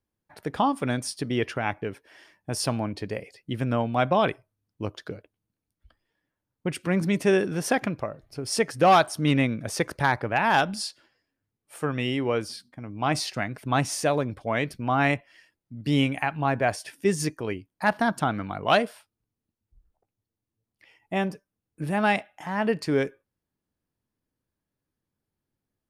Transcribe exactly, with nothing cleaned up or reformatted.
the confidence to be attractive as someone to date, even though my body looked good. Which brings me to the second part. So six dots, meaning a six pack of abs, for me was kind of my strength, my selling point, my being at my best physically at that time in my life. And then I added to it